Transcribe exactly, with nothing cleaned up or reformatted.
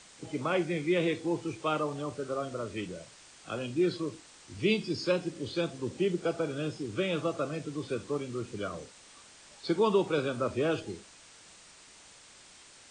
o que mais envia recursos para a União Federal em Brasília. Além disso, vinte e sete por cento do P I B catarinense vem exatamente do setor industrial. Segundo o presidente da Fiesp,